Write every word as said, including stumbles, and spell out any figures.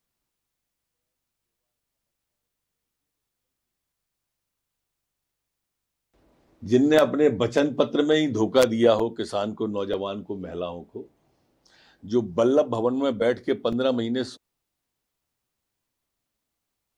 जिनने अपने वचन पत्र में ही धोखा दिया हो किसान को, नौजवान को, महिलाओं को, जो बल्लभ भवन में बैठ के पंद्रह महीने